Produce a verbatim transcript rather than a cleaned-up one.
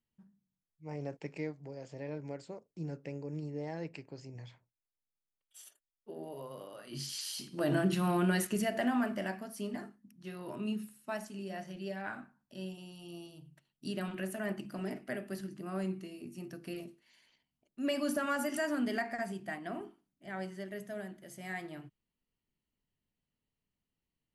Imagínate que voy a hacer el almuerzo y no tengo ni idea de qué cocinar. Uy, bueno, yo no es que sea tan amante de la cocina. Yo, mi facilidad sería eh, ir a un restaurante y comer, pero pues últimamente siento que me gusta más el sazón de la casita, ¿no? A veces el restaurante hace año.